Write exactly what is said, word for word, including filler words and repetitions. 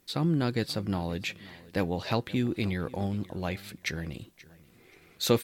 some nuggets of knowledge that will help you in your own life journey. So